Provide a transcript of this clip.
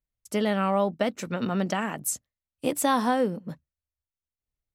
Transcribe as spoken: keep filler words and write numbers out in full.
Still in our old bedroom at Mum and Dad's. It's our home.